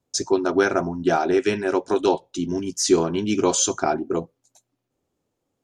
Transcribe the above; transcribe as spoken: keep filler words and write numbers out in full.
Seconda guerra mondiale vennero prodotti munizioni di grosso calibro.